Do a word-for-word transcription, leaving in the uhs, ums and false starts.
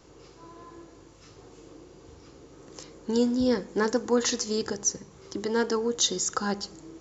не не надо больше двигаться тебе надо лучше искать